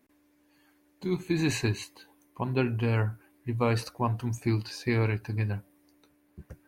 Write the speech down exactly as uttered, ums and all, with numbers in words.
Two physicists pondered their revised quantum field theory together.